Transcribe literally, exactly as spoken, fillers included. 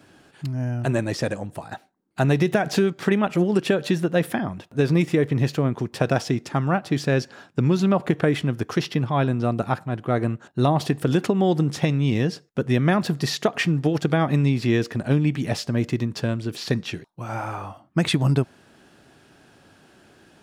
Yeah. And then they set it on fire. And they did that to pretty much all the churches that they found. There's an Ethiopian historian called Tadasi Tamrat who says, the Muslim occupation of the Christian highlands under Ahmad Gragan lasted for little more than ten years, but the amount of destruction brought about in these years can only be estimated in terms of centuries. Wow. Makes you wonder.